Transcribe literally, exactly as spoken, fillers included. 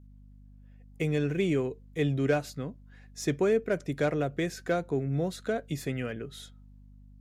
En el río El Durazno se puede practicar la pesca con mosca y señuelos.